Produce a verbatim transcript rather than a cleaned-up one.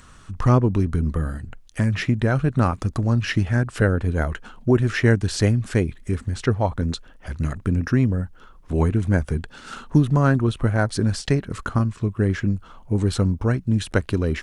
probably been burned, and she doubted not that the ones she had ferreted out would have shared the same fate if Mister Hawkins had not been a dreamer, void of method, whose mind was perhaps in a state of conflagration over some bright new speculation